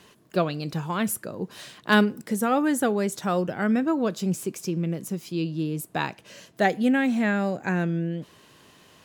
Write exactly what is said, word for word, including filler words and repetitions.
going into high school. Because um, I was always told, I remember watching sixty minutes a few years back, that you know how um,